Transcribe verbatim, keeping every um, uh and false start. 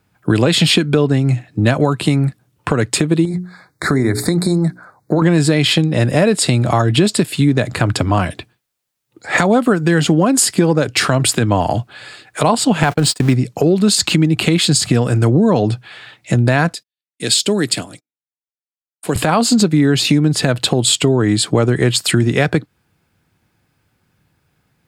relationship building, networking, productivity, creative thinking, organization, and editing are just a few that come to mind. However, there's one skill that trumps them all. It also happens to be the oldest communication skill in the world, and that is storytelling. For thousands of years, humans have told stories, whether it's through the epic